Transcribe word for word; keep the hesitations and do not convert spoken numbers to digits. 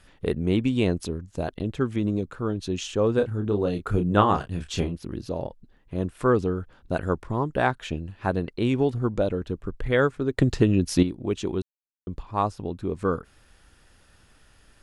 it may be answered that intervening occurrences show that her delay could not have changed the result, and further, that her prompt action had enabled her better to prepare for the contingency which it was impossible to avert.